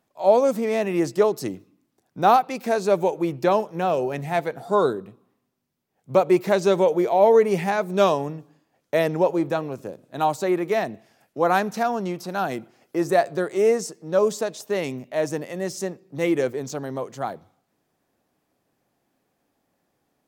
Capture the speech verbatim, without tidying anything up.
All of humanity is guilty, not because of what we don't know and haven't heard, but because of what we already have known and what we've done with it. And I'll say it again. What I'm telling you tonight is that there is no such thing as an innocent native in some remote tribe.